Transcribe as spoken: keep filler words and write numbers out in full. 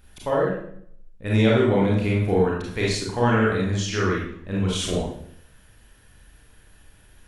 part? And the other woman came forward to face the coroner and his jury and was sworn.